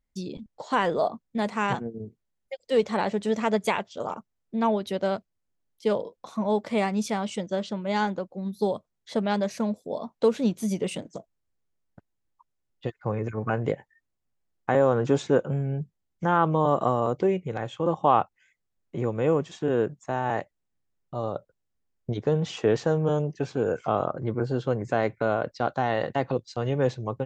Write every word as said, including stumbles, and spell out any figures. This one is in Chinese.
己快乐，那他、嗯、对于他来说就是他的价值了。那我觉得就很 OK 啊，你想要选择什么样的工作，什么样的生活，都是你自己的选择。就同意这个观点。还有呢，就是嗯，那么呃，对于你来说的话，有没有就是在呃，你跟学生们就是呃，你不是说你在一个教代代课的时候，你有没有什么跟